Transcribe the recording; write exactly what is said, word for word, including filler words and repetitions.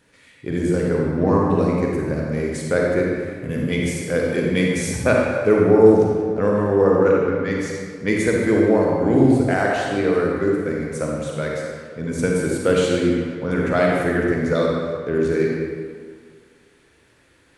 It is like a warm blanket to them. They expect it, and it makes uh, it makes uh, their world. I don't remember where I read it, but it makes makes them feel warm. Rules actually are a good thing in some respects, in the sense, especially when they're trying to figure things out. There's a